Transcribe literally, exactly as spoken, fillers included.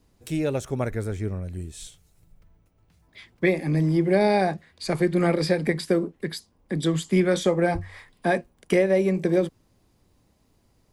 Aquí a les comarques de Girona, Lluís? Bé, en el llibre s'ha fet una recerca exhaustiva sobre eh, què deien també els